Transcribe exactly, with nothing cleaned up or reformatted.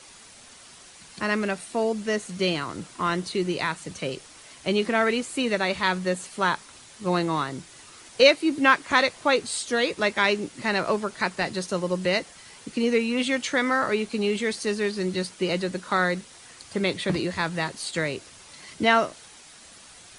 And I'm going to fold this down onto the acetate. And you can already see that I have this flap going on. If you've not cut it quite straight, like I kind of overcut that just a little bit, you can either use your trimmer or you can use your scissors and just the edge of the card to make sure that you have that straight. Now,